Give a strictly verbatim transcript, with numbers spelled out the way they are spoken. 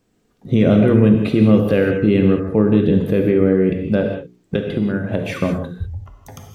He underwent chemotherapy and reported in February that the tumor had shrunk.